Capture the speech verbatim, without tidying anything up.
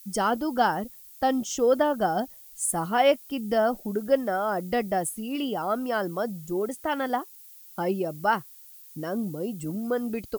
ಜಾದೂಗಾರ್ ತನ್ ಷೋದಾಗ ಸಹಾಯಕ್ಕಿದ್ದ ಹುಡುಗನ್ನ ಅಡ್ಡಡ್ಡಾ ಸೀಳಿ ಆಮ್ಯಾಲ್ ಮತ್ ಜೋಡಸ್ತಾನಲಾ ಅಯ್ಯಬ್ಬಾ ನಂಗ್ ಮೈ ಜುಂ ಅನ್ಬಿಟ್ತು.